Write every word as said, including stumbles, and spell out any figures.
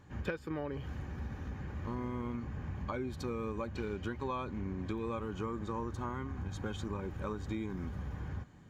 testimony? Um, I used to like to drink a lot and do a lot of drugs all the time, especially like L S D and